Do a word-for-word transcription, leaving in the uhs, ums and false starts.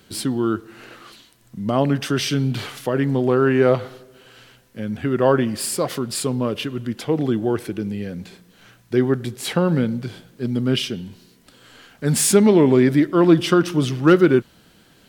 who were malnutritioned, fighting malaria, and who had already suffered so much, it would be totally worth it in the end. They were determined in the mission. And similarly, the early church was riveted.